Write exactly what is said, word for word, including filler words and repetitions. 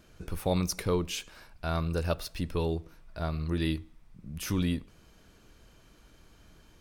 a performance coach um, that helps people um, really truly